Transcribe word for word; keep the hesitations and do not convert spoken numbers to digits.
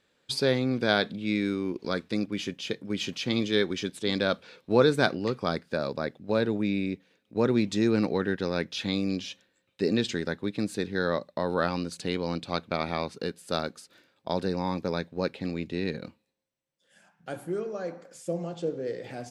Saying that you like think we should ch- we should change it, we should stand up. What does that look like though? Like what do we what do we do in order to like change the industry? Like we can sit here a- around this table and talk about how it sucks all day long, but like what can we do? I feel like so much of it has